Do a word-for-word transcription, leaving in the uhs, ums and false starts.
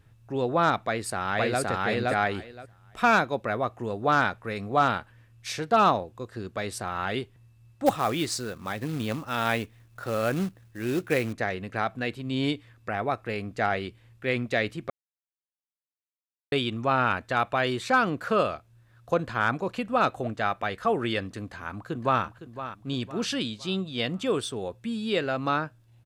กลัวว่าไปสายแล้วจะเกรงใจผ้าก็แปลว่ากลัวว่าเกรงว่า迟到ก็คือไปสาย不好意思หมายถึงเหนียมอายเขินหรือเกรงใจนะครับในที่นี้แปลว่าเกรงใจเกรงใจที่ได้ยินว่าจะไปช่างเคอคนถามก็คิดว่าคงจะไปเข้าเรียนจึงถามขึ้นว่า你不是已经研究所毕业了吗